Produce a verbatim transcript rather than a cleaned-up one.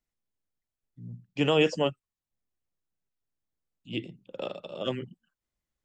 Genau, jetzt mal, je, äh, ähm,